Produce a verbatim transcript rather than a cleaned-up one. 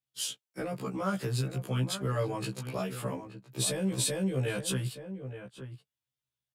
and I put markers at the points where I wanted to play from. The sound, the sound you'll now see